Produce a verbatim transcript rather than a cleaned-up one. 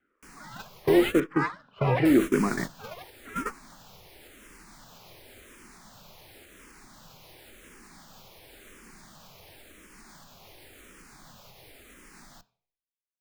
Todos estos son ríos de maná.